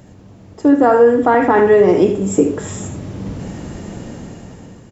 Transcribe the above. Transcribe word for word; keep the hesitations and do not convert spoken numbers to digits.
two thousand five hundred and eighty six